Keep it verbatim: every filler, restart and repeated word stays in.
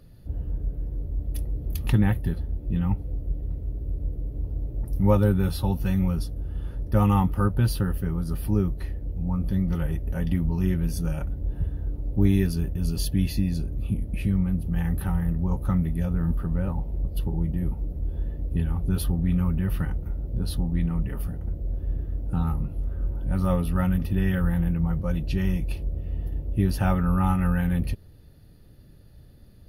connected, you know. Whether this whole thing was done on purpose or if it was a fluke, one thing that I, I do believe is that we as a, as a species, humans, mankind, will come together and prevail. That's what we do. You know, this will be no different. This will be no different. Um, as I was running today, I ran into my buddy Jake. He was having a run. I ran into